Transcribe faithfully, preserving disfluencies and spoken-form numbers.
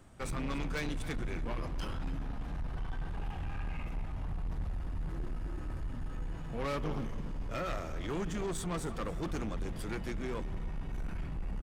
さんが迎えに来てくれる。分かった。俺はどこに？ああ、用事を済ませたらホテルまで連れて行くよ。